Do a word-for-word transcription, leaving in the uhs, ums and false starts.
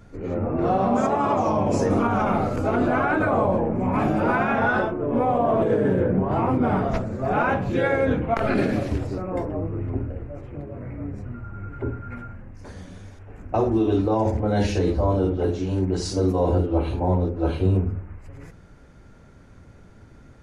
اعوذ بالله من الشیطان الرجیم. بسم الله الرحمن الرحیم.